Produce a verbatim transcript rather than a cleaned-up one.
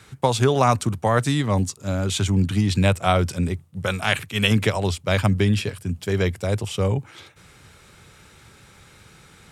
pas heel laat to the party. Want uh, seizoen drie is net uit. En ik ben eigenlijk in één keer alles bij gaan bingen. Echt in twee weken tijd of zo.